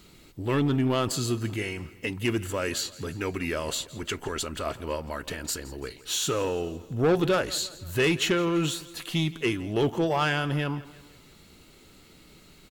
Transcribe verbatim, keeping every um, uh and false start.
learn the nuances of the game, and give advice like nobody else, which of course I'm talking about Martin Saint Louis. So roll the dice. They chose to keep a local eye on him.